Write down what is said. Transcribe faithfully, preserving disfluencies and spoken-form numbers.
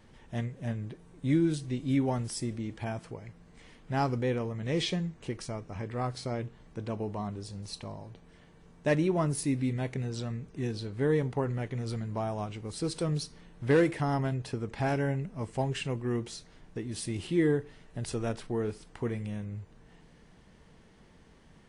and, and use the E one C B pathway. Now the beta elimination kicks out the hydroxide, the double bond is installed. That E one C B mechanism is a very important mechanism in biological systems, very common to the pattern of functional groups that you see here, and so that's worth putting in